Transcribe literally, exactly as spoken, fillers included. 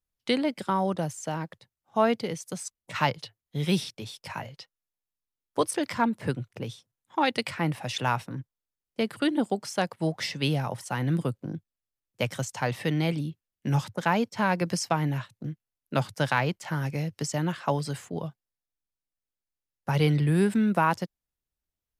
Stille Grau, das sagt, heute ist es kalt, richtig kalt. Butzel kam pünktlich, heute kein Verschlafen. Der grüne Rucksack wog schwer auf seinem Rücken. Der Kristall für Nelly, noch drei Tage bis Weihnachten, noch drei Tage, bis er nach Hause fuhr. Bei den Löwen wartete